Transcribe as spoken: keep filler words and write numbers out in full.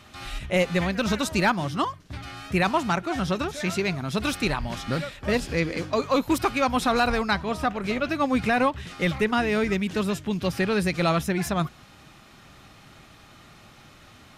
Eh, de momento nosotros tiramos, ¿no? ¿Tiramos, Marcos, nosotros? Sí, sí, venga, nosotros tiramos. ¿Ves? Eh, hoy, hoy justo aquí vamos a hablar de una cosa, porque yo no tengo muy claro el tema de hoy de Mitos dos punto cero desde que lo habéis avanzado.